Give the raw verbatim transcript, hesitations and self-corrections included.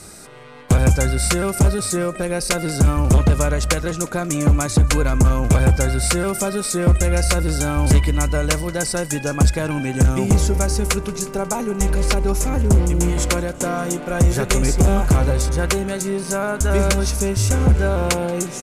Corre atrás do seu, faz o seu, pega essa visão. Vão ter várias pedras no caminho, mas segura a mão. Corre atrás do seu, faz o seu, pega essa visão. Sei que nada levo dessa vida, mas quero um milhão. E isso vai ser fruto de trabalho, nem cansado eu falho. E minha história tá aí pra evidenciar. Já tomei pancadas, já dei minhas risadas, vivo fechadas.